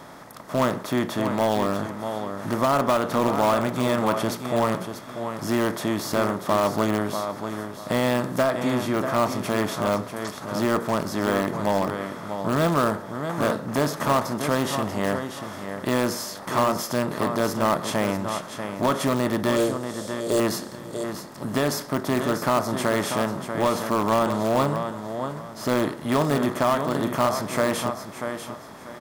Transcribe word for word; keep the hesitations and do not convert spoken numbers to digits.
zero point two two molar divided by the total volume, again, which is zero point zero two seven five liters, and that gives you a concentration of zero point zero eight molar. Remember that this concentration here is constant, it does not change. What you'll need to do is, this particular concentration was for run one, so you'll need to calculate the concentration